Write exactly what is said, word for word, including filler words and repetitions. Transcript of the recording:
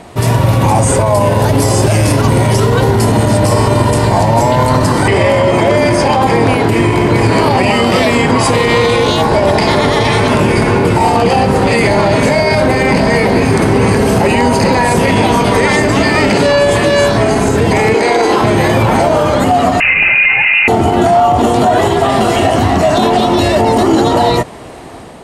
I saw